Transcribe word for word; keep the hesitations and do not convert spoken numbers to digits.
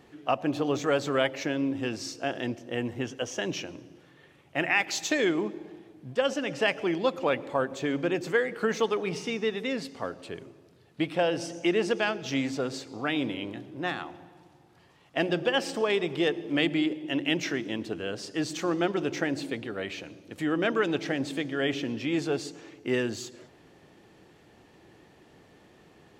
up until his resurrection his, uh, and, and his ascension. And Acts two doesn't exactly look like part two, but it's very crucial that we see that it is part two, because it is about Jesus reigning now. And the best way to get maybe an entry into this is to remember the Transfiguration. If you remember in the Transfiguration, Jesus is